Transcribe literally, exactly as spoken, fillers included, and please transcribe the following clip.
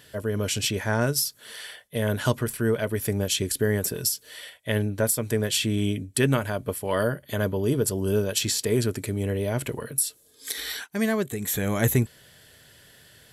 every emotion she has and help her through everything that she experiences. And that's something that she did not have before. And I believe it's alluded that she stays with the community afterwards. I mean, I would think so. I think